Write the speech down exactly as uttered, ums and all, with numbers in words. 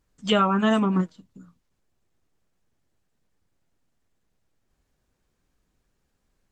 Llevaban a la mamá chica.